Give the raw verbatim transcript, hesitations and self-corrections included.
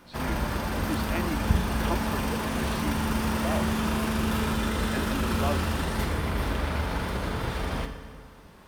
So if there's any comfort that we receive from love, and, and the love